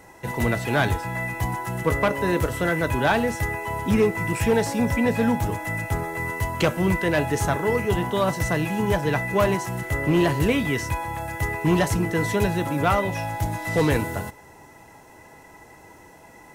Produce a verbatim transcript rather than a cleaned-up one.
como nacionales, por parte de personas naturales y de instituciones sin fines de lucro, que apunten al desarrollo de todas esas líneas de las cuales ni las leyes ni las intenciones de privados fomentan.